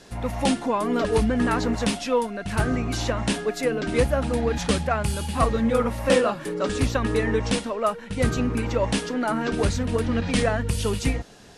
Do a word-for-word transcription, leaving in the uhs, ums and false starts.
都疯狂了，我们拿什么拯救呢？谈理想，我戒了，别再和我扯淡了。泡的妞都飞了，早续上别人的猪头了。燕京啤酒中南海，我生活中的必然。手机。